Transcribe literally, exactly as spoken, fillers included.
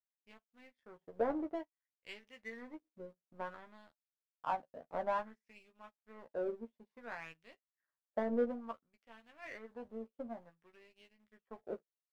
yapmaya çalışıyor. Ben bir de evde denedik mi? Ben ona anneannesi yumak ve örgü şişi verdi. Ben dedim bir tane var evde dursun, hani buraya gelince çok